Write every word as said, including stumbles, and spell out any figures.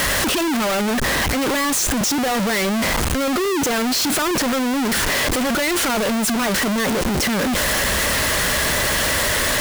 came, however, and at last the tea bell rang, and on going down she found to her relief that her grandfather and his wife had not yet returned.